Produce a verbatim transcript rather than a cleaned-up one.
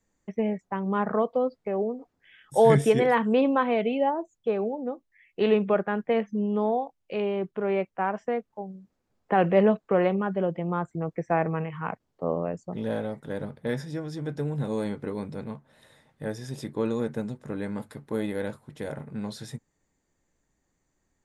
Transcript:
veces están más rotos que uno Sí, o es tienen cierto. las mismas heridas que uno y lo importante es no eh, proyectarse con tal vez los problemas de los demás, sino que saber manejar todo eso. Claro, claro. A veces yo siempre tengo una duda y me pregunto, ¿no? A veces el psicólogo de tantos problemas que puede llegar a escuchar, no sé si